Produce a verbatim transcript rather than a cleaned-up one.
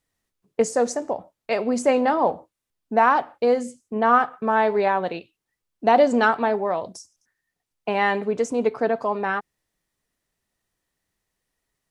is so simple. It, we say, no, that is not my reality. That is not my world. And we just need a critical mass